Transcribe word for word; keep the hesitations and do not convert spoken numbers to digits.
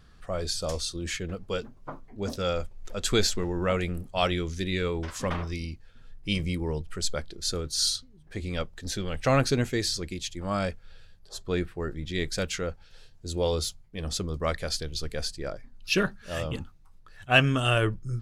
enterprise style solution, but with a, a twist where we're routing audio video from the E V world perspective. So it's picking up consumer electronics interfaces like H D M I, DisplayPort, V G A, et cetera, as well as, you know, some of the broadcast standards like S D I. Sure. Um, yeah. I'm uh,